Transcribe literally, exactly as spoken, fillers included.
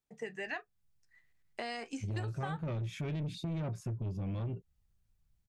ederim. Ee, Ya istiyorsan kanka şöyle bir şey yapsak o zaman.